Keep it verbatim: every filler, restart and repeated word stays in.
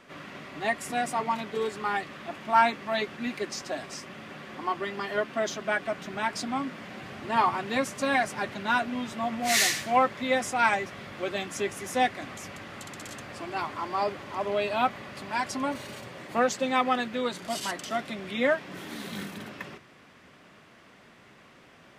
Next test I want to do is my applied brake leakage test. I'm going to bring my air pressure back up to maximum. Now on this test I cannot lose no more than four P S Is within sixty seconds. So now I'm all, all the way up to maximum. First thing I want to do is put my truck in gear.